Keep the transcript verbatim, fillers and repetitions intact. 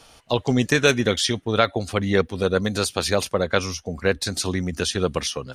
El Comitè de Direcció podrà conferir apoderaments especials per a casos concrets sense limitació de persones.